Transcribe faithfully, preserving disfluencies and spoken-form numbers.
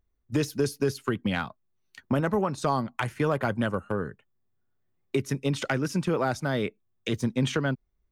this this this freaked me out. My number one song, I feel like I've never heard. It's an instru- I listened to it last night. It's an instrumental